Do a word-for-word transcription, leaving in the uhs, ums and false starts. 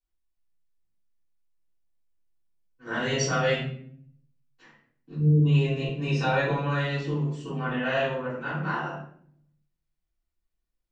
Nadie sabe ni, ni, ni sabe cómo es su, su manera de gobernar, nada.